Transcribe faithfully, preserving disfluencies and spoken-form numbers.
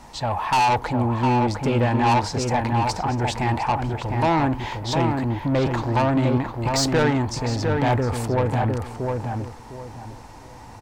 So how can you use data analysis techniques to understand how people learn so you can make learning experiences better for them?